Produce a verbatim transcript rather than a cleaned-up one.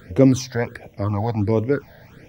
gum strap on a wooden board bit.